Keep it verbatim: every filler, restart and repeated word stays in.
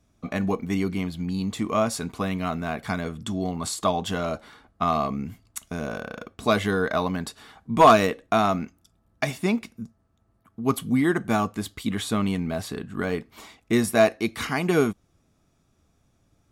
and what video games mean to us, and playing on that kind of dual nostalgia um, uh, pleasure element. But um, I think what's weird about this Petersonian message, right, is that it kind of